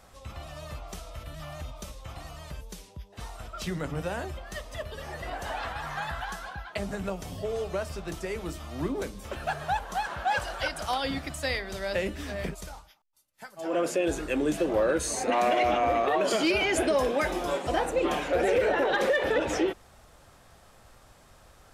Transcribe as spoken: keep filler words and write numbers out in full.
Do you remember that? And then the whole rest of the day was ruined. it's, it's all you could say for the rest hey. of the day. Oh, what I was saying is Emily's the worst. Uh... She is the worst. Oh, that's me.